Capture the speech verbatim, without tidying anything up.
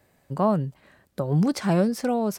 건 너무 자연스러워서